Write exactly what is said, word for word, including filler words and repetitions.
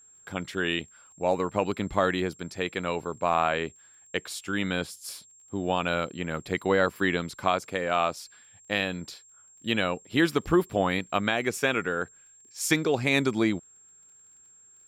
country while the Republican Party has been taken over by extremists who want to, you know, take away our freedoms, cause chaos. And, you know, here's the proof point. A MAGA senator single-handedly